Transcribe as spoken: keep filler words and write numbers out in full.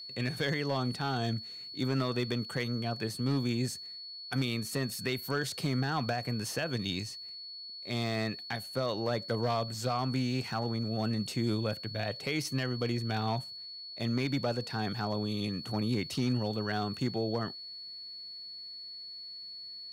in a very long time, even though they've been cranking out these movies. I mean, since they first came out back in the seventies. And I felt like the Rob Zombie Halloween one and two left a bad taste in everybody's mouth. And maybe by the time Halloween twenty eighteen rolled around, people weren't